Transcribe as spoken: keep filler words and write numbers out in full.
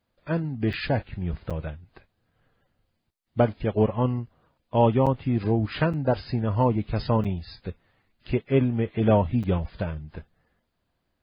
ان به شک می‌افتادند. بلکه قرآن آیاتی روشن در سینه‌های کسانی است که علم الهی یافتند